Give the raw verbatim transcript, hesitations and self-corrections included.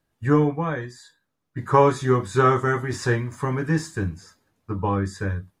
"You're wise because you observe everything from a distance," the boy said.